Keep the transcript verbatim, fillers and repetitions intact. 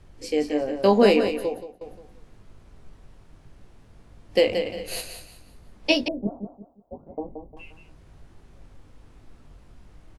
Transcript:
这些的都会有做。对，哎，